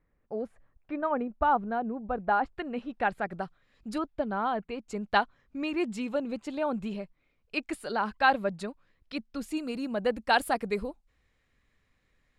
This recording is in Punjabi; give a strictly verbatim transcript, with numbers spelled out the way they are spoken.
ਉਸ ਘਿਣਾਉਣੀ ਭਾਵਨਾ ਨੂੰ ਬਰਦਾਸ਼ਤ ਨਹੀਂ ਕਰ ਸਕਦਾ ਜੋ ਤਣਾਅ ਅਤੇ ਚਿੰਤਾ ਮੇਰੇ ਜੀਵਨ ਵਿੱਚ ਲਿਆਉਂਦੀ ਹੈ। ਇੱਕ ਸਲਾਹਕਾਰ ਵਜੋਂ, ਕੀ ਤੁਸੀਂ ਮੇਰੀ ਮਦਦ ਕਰ ਸਕਦੇ ਹੋ?